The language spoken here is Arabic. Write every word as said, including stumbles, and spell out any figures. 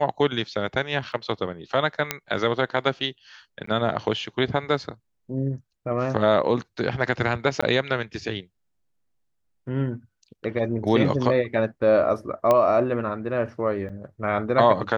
كلي في سنة تانية خمسة وتمانين، فأنا كان زي ما قلت لك هدفي إن أنا أخش كلية هندسة. مم. تمام. فقلت إحنا كانت الهندسة أيامنا من تسعين. امم. كانت من والأق... تسعين في المية، كانت آه، اصلا اه اقل من عندنا شويه، احنا عندنا اه كانت